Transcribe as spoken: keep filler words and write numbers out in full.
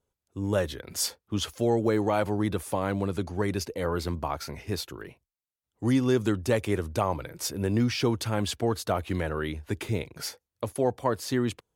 Legends, whose four-way rivalry defined one of the greatest eras in boxing history. Relive their decade of dominance in the new Showtime sports documentary, The Kings, a four-part series